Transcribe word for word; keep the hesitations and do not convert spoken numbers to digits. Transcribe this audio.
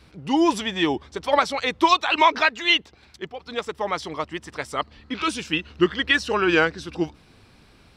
douze vidéos. Cette formation est totalement gratuite. Et pour obtenir cette formation gratuite, c'est très simple. Il te suffit de cliquer sur le lien qui se trouve